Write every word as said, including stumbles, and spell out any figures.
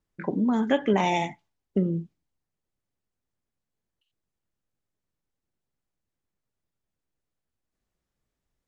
cũng ờ, rất là ừ,